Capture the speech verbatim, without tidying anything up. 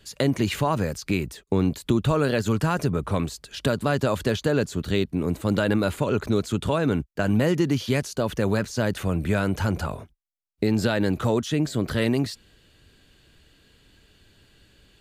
es endlich vorwärts geht und du tolle Resultate bekommst, statt weiter auf der Stelle zu treten und von deinem Erfolg nur zu träumen, dann melde dich jetzt auf der Website von Björn Tantau. In seinen Coachings und Trainings